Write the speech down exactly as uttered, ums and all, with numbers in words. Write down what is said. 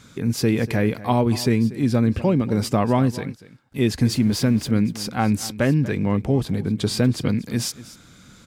and see, okay, are we seeing, is unemployment going to start rising? Is consumer sentiment and spending, more importantly than just sentiment, is